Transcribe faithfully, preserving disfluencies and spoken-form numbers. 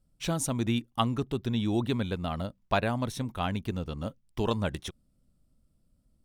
രക്ഷാസമിതി അംഗത്വത്തിന് യോഗ്യമല്ലെന്നാണ് പരാമർശം കാണിക്കുന്നതെന്ന് തുറന്നടിച്ചു